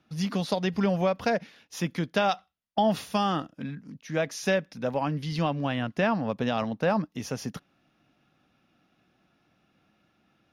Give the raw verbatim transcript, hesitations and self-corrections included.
on se dit qu'on sort des poulets, on voit après. C'est que tu as enfin, tu acceptes d'avoir une vision à moyen terme, on va pas dire à long terme, et ça c'est très